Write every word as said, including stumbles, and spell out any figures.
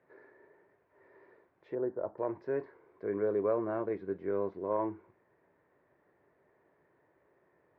Chilies that I planted, doing really well now. These are the Joe's Long.